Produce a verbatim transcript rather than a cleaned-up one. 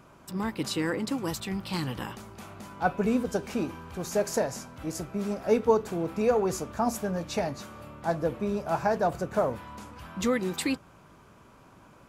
market share into Western Canada. I believe the key to success is being able to deal with constant change and being ahead of the curve. Jordan treats